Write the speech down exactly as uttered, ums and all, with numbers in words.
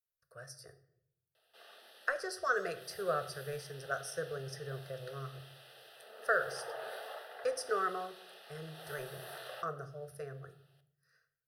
Question. I just want to make two observations about siblings who don't get along. First, it's normal and draining on the whole family.